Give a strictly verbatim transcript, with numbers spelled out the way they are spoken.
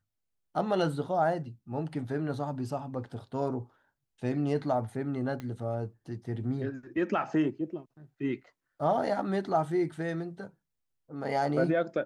اما الاصدقاء عادي ممكن فهمني صاحبي صاحبك تختاره، فهمني يطلع فهمني ندل فترميه. يطلع فيك، يطلع فيك. اه يا عم يطلع فيك، فاهم انت؟ يعني ايه؟ فدي اكتر